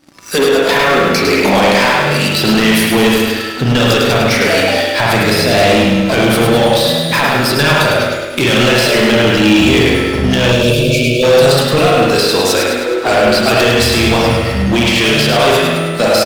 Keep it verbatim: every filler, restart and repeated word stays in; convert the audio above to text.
apparently quite happy to live with another country having a say over what happens in our country. You know, unless they're a member of the E U, no other country in the world has to put up with this sort of thing. And I don't see why we should either. That's